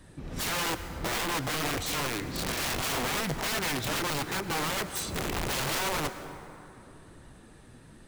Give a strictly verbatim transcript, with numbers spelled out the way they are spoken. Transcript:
Series.